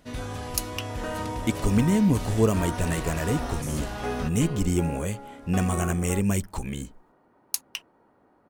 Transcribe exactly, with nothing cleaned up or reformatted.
ikumi na ĩmwe kũhũra maita na igana rĩa ikũmi nĩ ngiri ĩmwe na magana merĩ ma ikũmi.